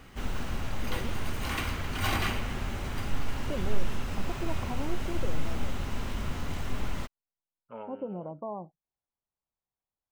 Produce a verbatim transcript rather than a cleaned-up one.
でも、私はかわいそうではない。なぜならば、